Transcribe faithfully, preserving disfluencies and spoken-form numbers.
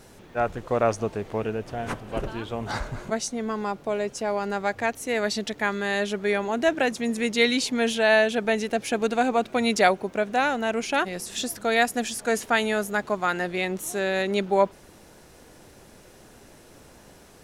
Ja tylko raz do tej pory leciałem, to bardziej żona. Właśnie mama poleciała na wakacje, właśnie czekamy, żeby ją odebrać, więc wiedzieliśmy, że, że będzie ta przebudowa chyba od poniedziałku, prawda? Ona rusza? Jest wszystko jasne, wszystko jest fajnie oznakowane, więc nie było